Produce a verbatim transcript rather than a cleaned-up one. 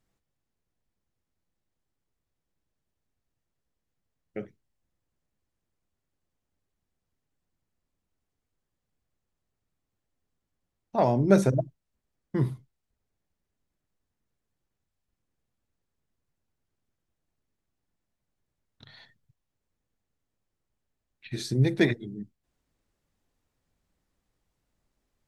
Evet. Tamam mesela. Hı. Kesinlikle getirdim.